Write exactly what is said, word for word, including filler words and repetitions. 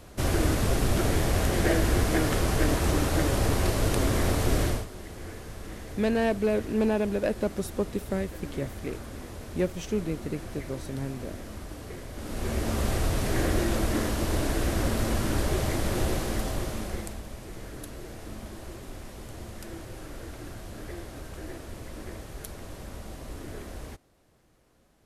Men när, jag blev, men när den blev etta på Spotify fick jag flipp. Jag förstod inte riktigt vad som hände.